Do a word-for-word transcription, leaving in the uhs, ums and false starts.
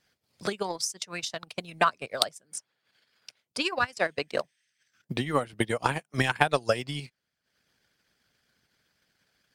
legal situation can you not get your license? D U Is are a big deal. D U Is are a big deal. I, I mean, I had a lady